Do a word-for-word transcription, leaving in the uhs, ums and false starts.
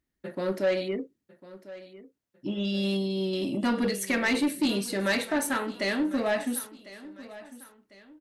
quanto a isso. E então por isso que é mais difícil, é mais passar um tempo, eu acho.